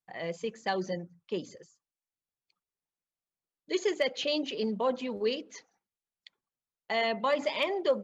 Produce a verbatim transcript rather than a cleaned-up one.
uh, six thousand cases. This is a change in body weight. Uh, by the end of